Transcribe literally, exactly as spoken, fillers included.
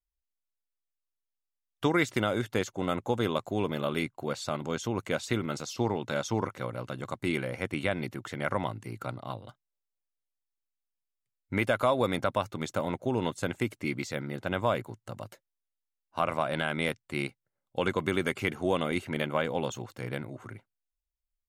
Turistina yhteiskunnan kovilla kulmilla liikkuessaan voi sulkea silmänsä surulta ja surkeudelta, joka piilee heti jännityksen ja romantiikan alla. Mitä kauemmin tapahtumista on kulunut, sen fiktiivisemmiltä ne vaikuttavat. Harva enää miettii, oliko Billy the Kid huono ihminen vai olosuhteiden uhri.